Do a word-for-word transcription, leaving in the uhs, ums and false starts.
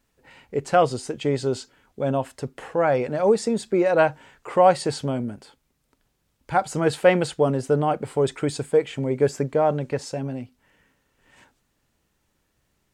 It tells us that Jesus went off to pray, and it always seems to be at a crisis moment. Perhaps the most famous one is the night before his crucifixion, where he goes to the Garden of Gethsemane.